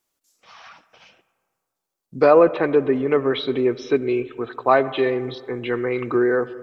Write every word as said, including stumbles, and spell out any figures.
Bell attended the University of Sydney with Clive James and Germaine Greer.